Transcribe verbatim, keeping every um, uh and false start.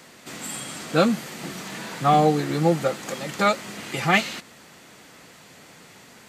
Done. Now we remove the connector behind.